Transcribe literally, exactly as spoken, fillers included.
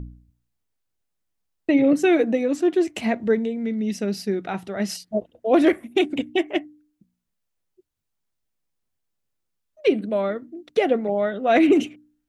They also they also just kept bringing me miso soup after I stopped ordering it. Needs more. Get her more. Like